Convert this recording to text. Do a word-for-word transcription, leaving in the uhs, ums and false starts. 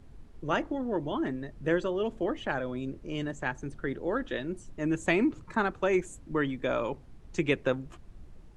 Like World War One, there's a little foreshadowing in Assassin's Creed Origins in the same kind of place where you go to get the